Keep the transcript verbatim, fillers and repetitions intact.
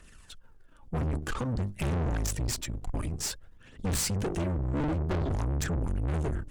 When you come to analyze these two points, you see that they really belong to one another.